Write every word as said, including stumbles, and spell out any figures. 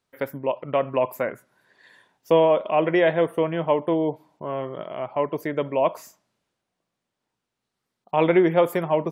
block, dot block size. So already I have shown you how to uh, how to see the blocks. Already we have seen how to